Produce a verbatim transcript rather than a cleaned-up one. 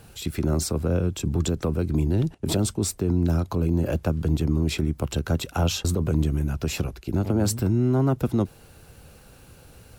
czy finansowe, czy budżetowe gminy. W związku z tym na kolejny etap będziemy musieli poczekać, aż zdobędziemy na to środki. Natomiast no na pewno